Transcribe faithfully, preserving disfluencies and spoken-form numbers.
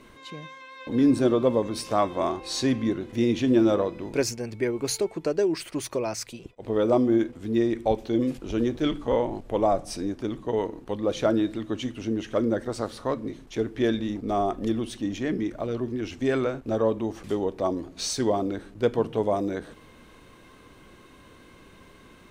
Międzynarodowa wystawa Sybir, więzienie narodu. Prezydent Białegostoku Tadeusz Truskolaski. Opowiadamy w niej o tym, że nie tylko Polacy, nie tylko Podlasianie, nie tylko ci, którzy mieszkali na Kresach Wschodnich, cierpieli na nieludzkiej ziemi, ale również wiele narodów było tam zsyłanych, deportowanych.